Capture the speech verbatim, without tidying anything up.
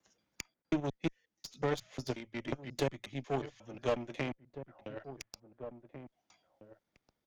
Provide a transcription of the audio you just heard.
He was his first deputy deputy for the government came deputy for the government came